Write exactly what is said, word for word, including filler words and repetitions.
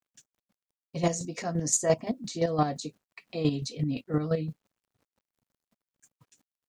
It has become the second geologic age in the early